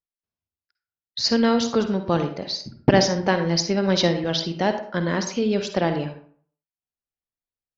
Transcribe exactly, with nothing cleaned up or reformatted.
Són aus cosmopolites, presentant la seva major diversitat en Àsia i Austràlia.